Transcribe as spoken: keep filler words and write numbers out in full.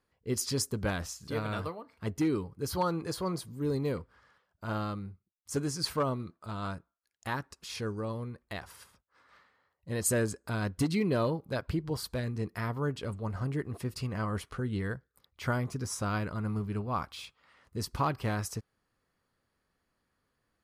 It's just the best. Do you have uh, another one? I do. This one, this one's really new. Um, so this is from uh, at Sharon F. And it says, uh, did you know that people spend an average of one hundred fifteen hours per year trying to decide on a movie to watch? This podcast